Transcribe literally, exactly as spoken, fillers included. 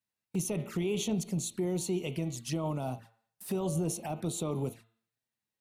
He said creation's conspiracy against Jonah fills this episode with